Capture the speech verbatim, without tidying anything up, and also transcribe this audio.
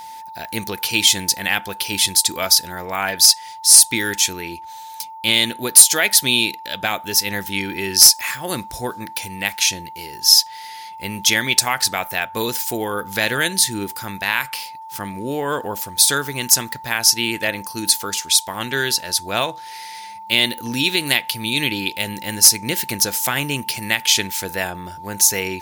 uh, implications and applications to us in our lives spiritually. And what strikes me about this interview is how important connection is. And Jeremy talks about that both for veterans who have come back from war or from serving in some capacity. That includes first responders as well. And leaving that community and, and the significance of finding connection for them once they